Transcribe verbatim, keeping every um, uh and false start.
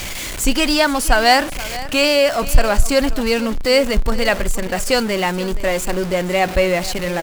Sí queríamos saber qué observaciones tuvieron ustedes después de la presentación de la ministra de Salud, de Andrea Peve, ayer en la